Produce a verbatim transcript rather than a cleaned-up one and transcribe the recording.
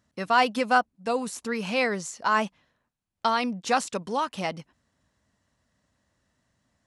If I give up those three hairs, I... I'm just a blockhead.